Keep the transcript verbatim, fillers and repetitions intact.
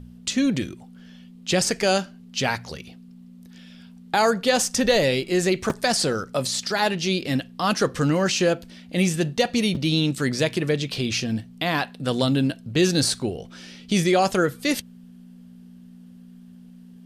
To do, Jessica Jackley. Our guest today is a professor of strategy and entrepreneurship, and he's the Deputy Dean for Executive Education at the London Business School. He's the author of fifty